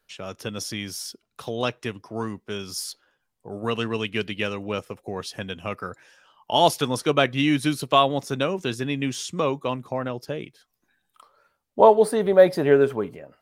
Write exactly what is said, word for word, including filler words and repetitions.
Uh, Tennessee's collective group is really, really good together with, of course, Hendon Hooker. Austin, let's go back to you. Zusafal wants to know if there's any new smoke on Carnell Tate. Well, we'll see if he makes it here this weekend.